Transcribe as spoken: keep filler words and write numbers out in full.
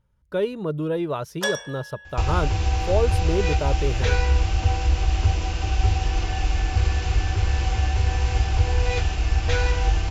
कई मदुरईवासी अपना सप्ताहांत फ़ॉल्स में बिताते हैं।